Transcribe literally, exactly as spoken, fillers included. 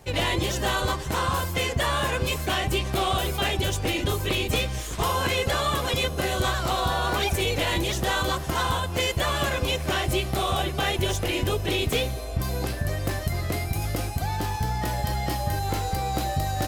Тебя не ждала, а ты даром не ходи, коль пойдешь, предупреди. Ой, дома не было, ой, тебя не ждала, а ты даром не ходи, коль пойдешь, предупреди.